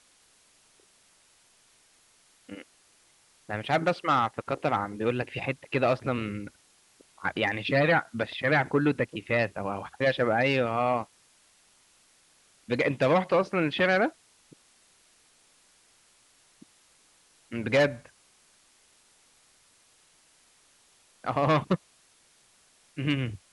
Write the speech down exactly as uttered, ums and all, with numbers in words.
مم. انا مش عارف، بسمع في قطر عم بيقول لك في حته كده اصلا، ع- يعني شارع، بس شارع كله تكييفات او او حاجه شبه. ايوه اه. بج... انت رحت اصلا الشارع ده؟ بجد؟ اه.